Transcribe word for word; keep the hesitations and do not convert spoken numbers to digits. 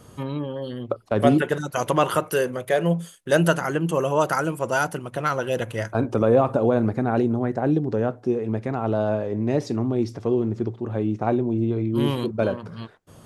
مم. فانت فدي كده تعتبر خدت مكانه، لا انت اتعلمت ولا هو اتعلم، فضيعت المكان على غيرك يعني. انت ضيعت اولا المكان عليه ان هو يتعلم، وضيعت المكان على الناس ان هم يستفادوا ان في دكتور هيتعلم وي- ويفيد مم. البلد. مم.